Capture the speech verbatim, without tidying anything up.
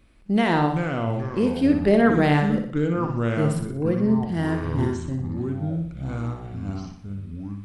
Now, now if you'd been a rabbit, been a rabbit this wouldn't have happened. Wouldn't have happened.